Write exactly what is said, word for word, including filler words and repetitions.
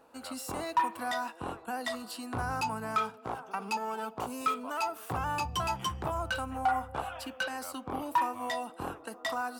A gente se encontrar, pra gente namorar. Amor é o que não falta, volta amor. Te peço por favor, declaro